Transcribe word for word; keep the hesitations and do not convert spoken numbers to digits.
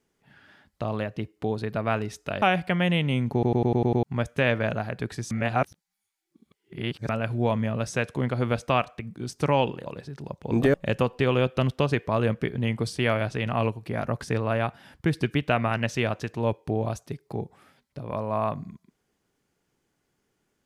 tallia tippuu siitä välistä. Ja ehkä meni niin kuin T V-lähetyksissä mehän ihmälle huomiolle se, että kuinka hyvä startti Strolli oli sitten lopulta. Yeah. Että Otti oli ottanut tosi paljon niin kuin sijoja siinä alkukierroksilla ja pystyi pitämään ne sijat sitten loppuun asti, kun tavallaan